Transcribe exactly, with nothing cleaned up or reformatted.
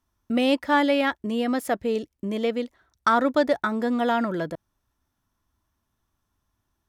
മേഘാലയ നിയമസഭയിൽ നിലവിൽ അറുപത് അംഗങ്ങളാണുള്ളത്.